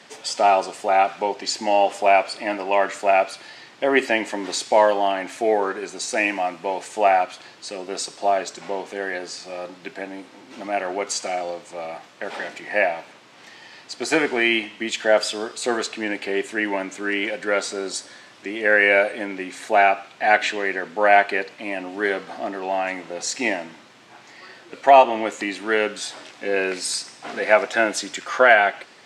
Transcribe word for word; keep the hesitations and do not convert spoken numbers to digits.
styles of flap, both the small flaps and the large flaps. Everything from the spar line forward is the same on both flaps, so this applies to both areas uh, depending, no matter what style of uh, aircraft you have. Specifically, Beechcraft Service Communique three one three addresses the area in the flap actuator bracket and rib underlying the skin. The problem with these ribs is they have a tendency to crack